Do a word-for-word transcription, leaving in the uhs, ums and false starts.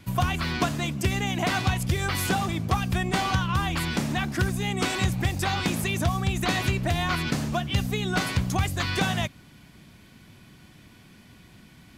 Fight, but they didn't have ice cubes, so he bought vanilla ice. Now cruising in his Pinto, he sees homies as he passed. But if he looks twice, they're gonna